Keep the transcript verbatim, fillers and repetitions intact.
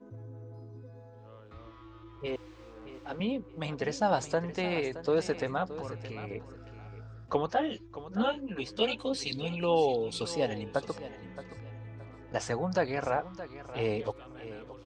Eh, a mí me interesa bastante todo este tema porque, como tal, no en lo histórico, sino en lo social, el impacto. La Segunda Guerra eh,